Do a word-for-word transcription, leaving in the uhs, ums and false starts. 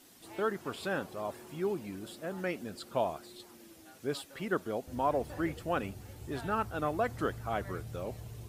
thirty percent off fuel use and maintenance costs. This Peterbilt Model three twenty is not an electric hybrid, though.